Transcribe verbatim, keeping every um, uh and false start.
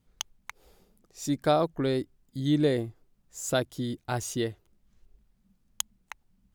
Sika ukule yile saki asie.